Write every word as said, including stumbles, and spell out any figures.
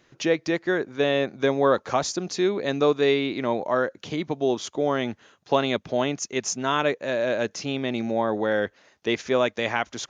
Jake Dicker, than than we're accustomed to. And though they, you know, are capable of scoring plenty of points, it's not a, a, a team anymore where they feel like they have to score